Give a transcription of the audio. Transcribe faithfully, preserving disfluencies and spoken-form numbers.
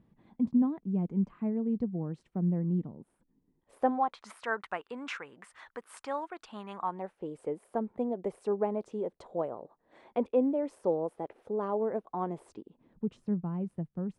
and not yet entirely divorced from their needles. Somewhat disturbed by intrigues, but still retaining on their faces something of the serenity of toil, and in their souls that flower of honesty, which survives the first